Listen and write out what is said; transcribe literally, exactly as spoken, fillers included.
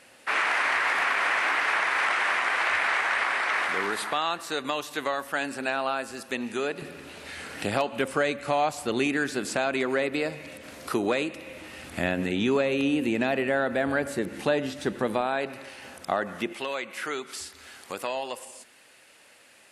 The response of most of our friends and allies has been good. To help defray costs, the leaders of Saudi Arabia, Kuwait, and the U A E, the United Arab Emirates, have pledged to provide our deployed troops with all the